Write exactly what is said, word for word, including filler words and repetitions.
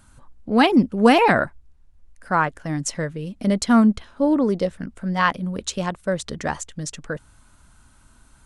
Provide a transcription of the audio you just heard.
"When? Where?" cried Clarence Hervey, in a tone totally different from that in which he had first addressed Mister Percy.